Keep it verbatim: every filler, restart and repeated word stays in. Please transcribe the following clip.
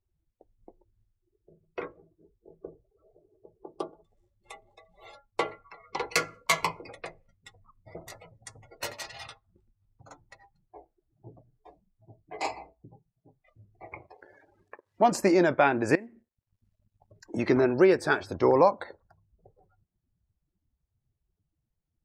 Once the inner band is in, you can then reattach the door lock.